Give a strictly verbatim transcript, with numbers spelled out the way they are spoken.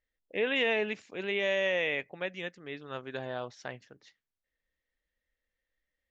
Ele é, ele, ele é comediante mesmo na vida real, Seinfeld.